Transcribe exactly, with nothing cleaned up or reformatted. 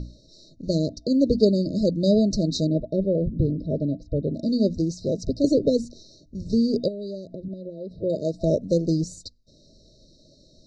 that in the beginning I had no intention of ever being called an expert in any of these fields because it was the area of my life where I felt the least